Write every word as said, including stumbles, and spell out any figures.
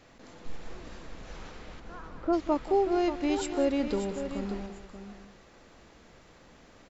колпаковая печь порядовка